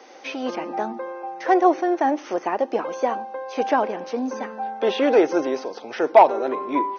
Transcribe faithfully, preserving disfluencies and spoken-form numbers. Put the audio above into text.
是一盏灯，穿透纷繁复杂的表象，去照亮真相。必须对自己所从事报道的领域